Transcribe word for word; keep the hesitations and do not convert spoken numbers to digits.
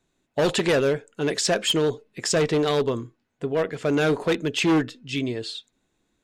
Altogether, an exceptional, exciting album, the work of a now quite matured genius.